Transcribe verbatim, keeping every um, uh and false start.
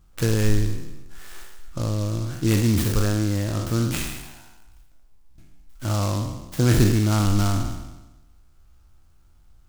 de uh, e din Supremie, atunci uh, se merge din an în an